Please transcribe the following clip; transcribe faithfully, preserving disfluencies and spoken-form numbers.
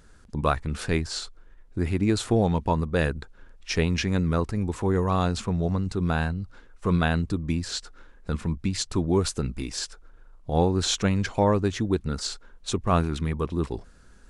The blackened face, the hideous form upon the bed, changing and melting before your eyes from woman to man, from man to beast, and from beast to worse than beast. All this strange horror that you witness surprises me but little.